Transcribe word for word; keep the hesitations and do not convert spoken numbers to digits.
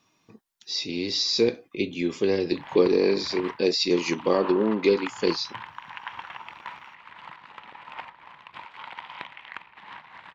Seg-s i d-yufrar deg warraz n Asya Ǧebbar d wungal ifazen.